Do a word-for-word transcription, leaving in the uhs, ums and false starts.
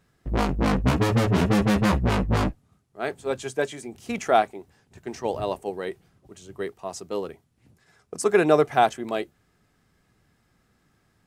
Right? So that's just that's using key tracking to control L F O rate, which is a great possibility. Let's look at another patch we might